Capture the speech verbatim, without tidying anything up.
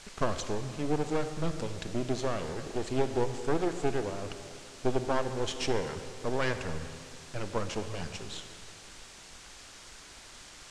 Across from him, he would have left nothing to be desired if he had been further fitted out with a bottomless chair, a lantern, and a bunch of matches.